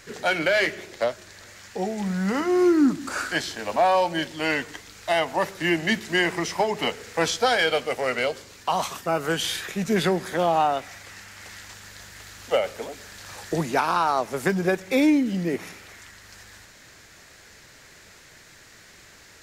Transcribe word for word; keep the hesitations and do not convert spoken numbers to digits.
Een lijk, hè? Oh, leuk. Is helemaal niet leuk. Er wordt hier niet meer geschoten. Versta je dat bijvoorbeeld? Ach, maar we schieten zo graag. Werkelijk? Oh ja, we vinden het enig.